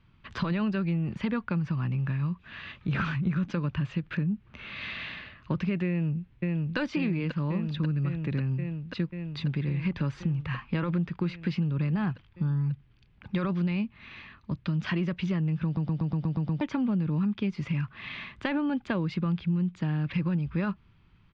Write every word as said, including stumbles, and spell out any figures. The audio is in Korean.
전형적인 새벽 감성 아닌가요? 이거, 이것저것 다 슬픈. 어떻게든 떠지기 위해서 좋은 음악들은 쭉 준비를 해두었습니다. 여러분 듣고 싶으신 노래나 음, 여러분의 어떤 자리 잡히지 않는 그런 공공공공공공 팔천 번으로 함께 해주세요. 짧은 문자 오십 원, 긴 문자 백 원이고요.